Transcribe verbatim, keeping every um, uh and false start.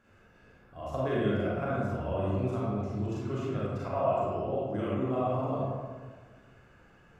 어, 선대위를 생각하면서 이공삼공 중고차 표시라도 잡아와줘. 우리 얼굴만 한번